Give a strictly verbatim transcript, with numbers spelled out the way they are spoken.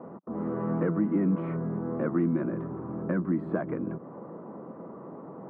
Every inch, every minute, every second.